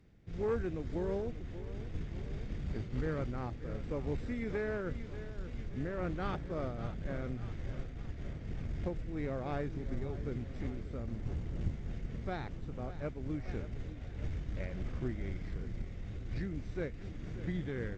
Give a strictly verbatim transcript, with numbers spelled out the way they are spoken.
word in the world is Maranatha. So we'll see you there, Maranatha, and hopefully our eyes will be open to some facts about evolution and creation. June sixth, be there.